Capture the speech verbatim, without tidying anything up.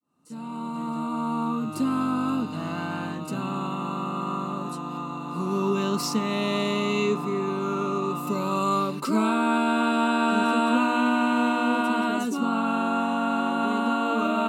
Doubt, doubt, and doubt. Who will save you from Christ?